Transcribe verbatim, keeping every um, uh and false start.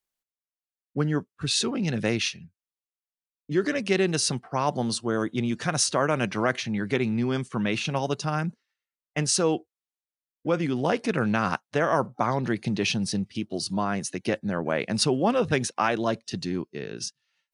when you're pursuing innovation, you're going to get into some problems where, you know, you kind of start on a direction, you're getting new information all the time. And so whether you like it or not, there are boundary conditions in people's minds that get in their way. And so one of the things I like to do is